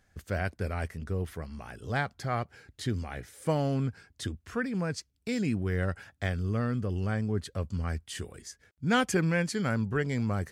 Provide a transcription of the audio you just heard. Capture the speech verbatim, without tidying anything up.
The fact that I can go from my laptop to my phone to pretty much anywhere and learn the language of my choice. Not to mention, I'm bringing my